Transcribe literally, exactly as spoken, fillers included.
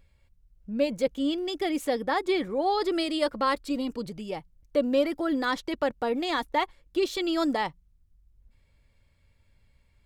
में जकीन निं करी सकदा जे रोज मेरी अखबार चिरें पुजदी ऐ, ते मेरे कोल नाश्ते पर पढ़ने आस्तै किश निं होंदा ऐ।